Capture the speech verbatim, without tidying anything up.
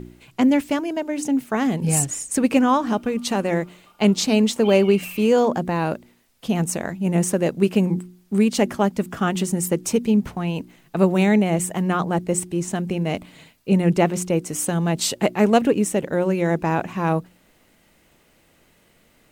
and their family members and friends. Yes. So we can all help each other and change the way we feel about cancer, you know, so that we can reach a collective consciousness, the tipping point of awareness, and not let this be something that, you know, devastates us so much. I, I loved what you said earlier about how